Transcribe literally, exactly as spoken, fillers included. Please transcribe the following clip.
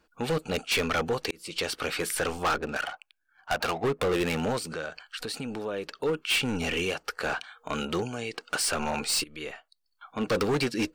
Вот над чем работает сейчас профессор Вагнер. А другой половиной мозга, что с ним бывает очень редко, он думает о самом себе. Он подводит итог